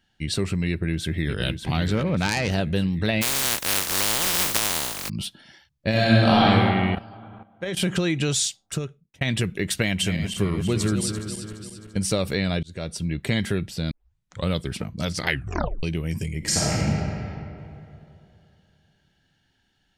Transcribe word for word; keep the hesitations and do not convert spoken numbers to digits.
the social media producer here at Paizo, and I have been playing. And I basically just took cantrip expansion for wizards and stuff, and I just got some new cantrips and another spell. That's I don't really do anything exciting.